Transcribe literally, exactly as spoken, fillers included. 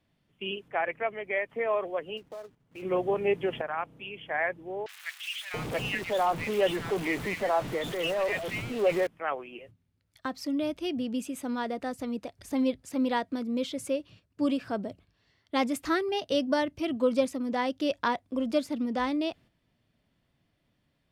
कार्यक्रम में गए थे और वहीं पर इन लोगों ने जो शराब पी, शायद वो कच्ची शराब थी या जिसको देसी शराब कहते हैं, और उसकी वजह से हुई है। आप सुन रहे थे बीबीसी संवाददाता समीर समीरात्मज मिश्र से पूरी खबर। राजस्थान में एक बार फिर गुर्जर समुदाय के गुर्जर समुदाय ने